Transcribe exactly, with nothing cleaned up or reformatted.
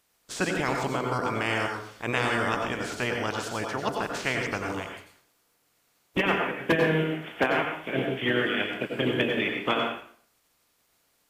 city council member, a mayor, and now you're in the state legislature. What's that change been like? Yeah, it's been fast and furious. It's been busy, but